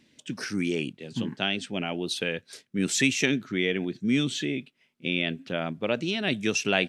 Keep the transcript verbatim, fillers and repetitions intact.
to create. And sometimes mm. when I was a musician, creating with music. And uh, but at the end, I just like